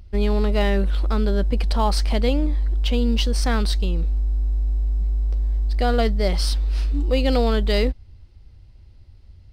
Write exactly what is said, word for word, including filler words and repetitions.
And you want to go under the pick a task heading, change the sound scheme. Let's go load this. What you're going to want to do